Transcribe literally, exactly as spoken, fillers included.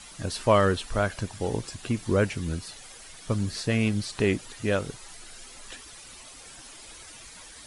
as far as practicable, to keep regiments from the same state together.